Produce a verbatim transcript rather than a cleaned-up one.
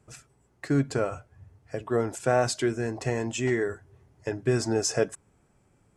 Kuta had grown faster than Tangier, and business had